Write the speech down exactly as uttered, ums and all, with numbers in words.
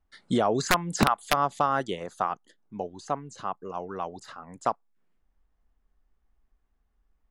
有心插花花野發，無心插柳柳橙汁